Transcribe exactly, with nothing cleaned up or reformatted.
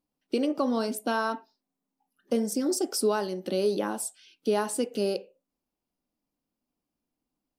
tienen como esta tensión sexual entre ellas que hace que